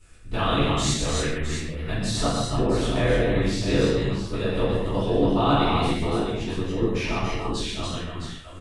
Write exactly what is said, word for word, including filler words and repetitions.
Dying stories, and some course very still, but the whole body is the workshop of the stomach.